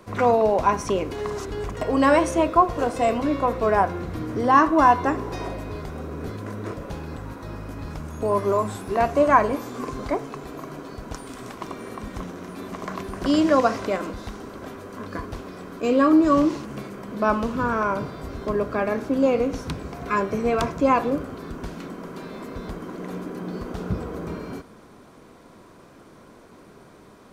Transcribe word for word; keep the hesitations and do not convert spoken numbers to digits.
nuestro asiento. Una vez seco, procedemos a incorporar la guata por los laterales, ¿okay? Y lo basteamos acá. En la unión vamos a colocar alfileres antes de bastearlo.